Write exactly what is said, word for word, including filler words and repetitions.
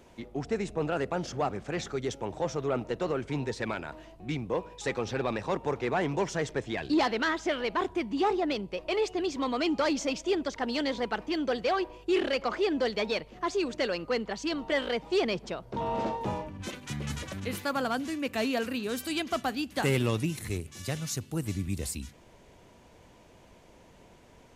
Y usted dispondrá de pan suave, fresco y esponjoso durante todo el fin de semana. Bimbo se conserva mejor porque va en bolsa especial. Y además se reparte diariamente. En este mismo momento hay seiscientos camiones repartiendo el de hoy y recogiendo el de ayer. Así usted lo encuentra siempre recién hecho. Estaba lavando y me caí al río. Estoy empapadita. Te lo dije. Ya no se puede vivir así.